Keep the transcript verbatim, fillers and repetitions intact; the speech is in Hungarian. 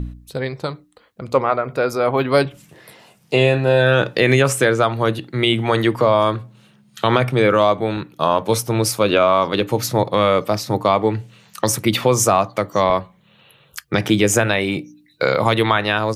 Szerintem. Nem tudom, Ádám, te ezzel hogy vagy? Én, én így azt érzem, hogy míg mondjuk a, a Mac Miller album, a Posthumous vagy a, vagy a Pop Smoke, uh, Pop Smoke album, azok így hozzáadtak a, neki így a zenei uh, hagyományához,